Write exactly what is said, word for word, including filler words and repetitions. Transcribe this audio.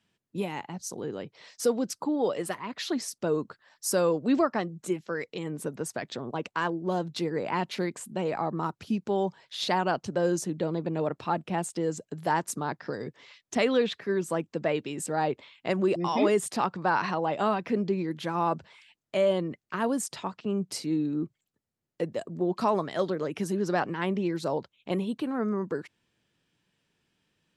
Yeah, absolutely. So what's cool is I actually spoke. So we work on different ends of the spectrum. Like I love geriatrics. They are my people. Shout out to those who don't even know what a podcast is. That's my crew. Taylor's crew is like the babies, right? And we mm-hmm. always talk about how like, oh, I couldn't do your job. And I was talking to, we'll call him elderly because he was about ninety years old. And he can remember